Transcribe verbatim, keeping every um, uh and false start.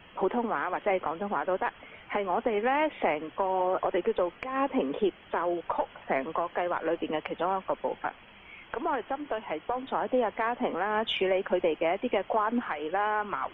普通話或者係廣東話都得。係我哋咧成個我哋叫做家庭協奏曲成個計劃裏邊嘅其中一個部分。咁我哋針對係幫助一啲嘅家庭啦，處理佢哋嘅一啲嘅關係啦、矛